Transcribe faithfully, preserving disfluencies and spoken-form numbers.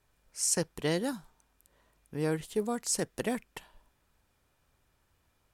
Separere. Mjølken ble separert.